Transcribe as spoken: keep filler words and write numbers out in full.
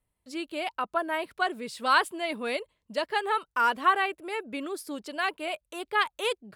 जी के अपन आँखि पर विश्वास नहि होयनि जखन हम आधा रातिमे बिनु सूचना के एकाएक